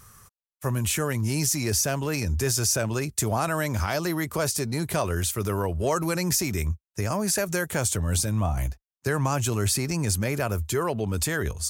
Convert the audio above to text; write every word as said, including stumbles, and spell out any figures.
From ensuring easy assembly and disassembly to honoring highly requested new colors for their award-winning seating, they always have their customers in mind. Their modular seating is made out of durable materials,